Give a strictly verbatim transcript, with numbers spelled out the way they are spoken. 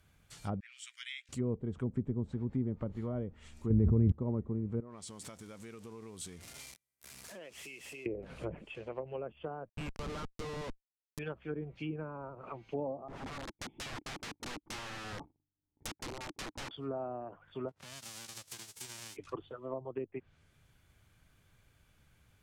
ha deluso parecchio, tre sconfitte consecutive, in particolare quelle con il Como e con il Verona sono state davvero dolorose. Eh sì sì, ci eravamo lasciati parlando di una Fiorentina un po' sulla, sulla che forse avevamo detto